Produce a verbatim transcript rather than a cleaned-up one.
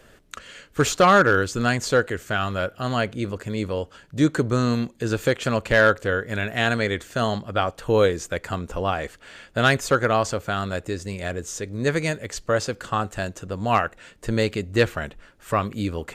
For starters, the Ninth Circuit found that, unlike Evel Knievel, Duke Kaboom is a fictional character in an animated film about toys that come to life. The Ninth Circuit also found that Disney added significant expressive content to the mark to make it different from Evel Knievel.